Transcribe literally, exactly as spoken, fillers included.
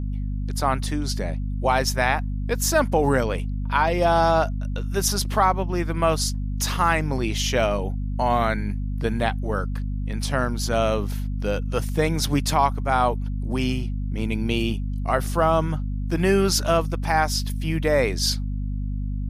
It's on Tuesday. Why's that? It's simple, really. I, uh, this is probably the most timely show on the network in terms of the, the things we talk about, we, meaning me, are from the news of the past few days.